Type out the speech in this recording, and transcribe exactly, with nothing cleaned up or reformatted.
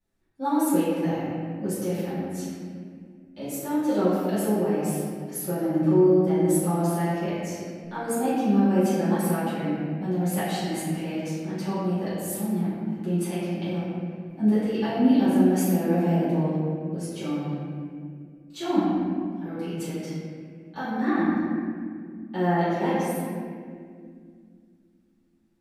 Last week, though, was different. It started off, as always, a swim in the pool, then the spa circuit. I was making my way to the massage room when the receptionist appeared and told me that Sonia had been taken ill and that the only other masseur available was John. John? I repeated. A man? Uh, yes.